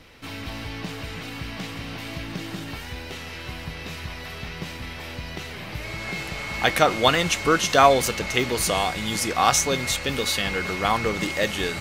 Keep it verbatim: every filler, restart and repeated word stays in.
I cut one inch birch dowels at the table saw and used the oscillating spindle sander to round over the edges.